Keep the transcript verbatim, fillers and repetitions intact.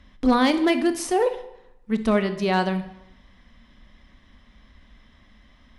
"Blind, my good sir?" retorted the other.